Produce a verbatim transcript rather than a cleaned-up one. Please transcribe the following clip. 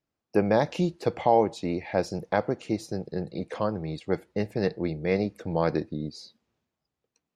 The Mackey topology has an application in economies with infinitely many commodities.